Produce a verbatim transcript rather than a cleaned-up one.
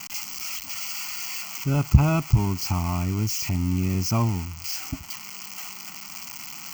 The purple tie was ten years old.